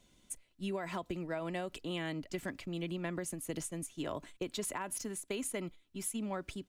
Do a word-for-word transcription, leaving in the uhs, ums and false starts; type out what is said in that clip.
You are helping Roanoke and different community members and citizens heal. It just adds to the space, and you see more people